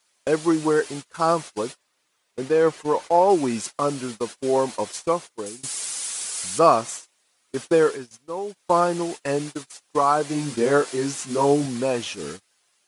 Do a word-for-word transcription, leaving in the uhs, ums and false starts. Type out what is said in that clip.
everywhere in conflict, and therefore always under the form of suffering. Thus, if there is no final end of striving, there is no measure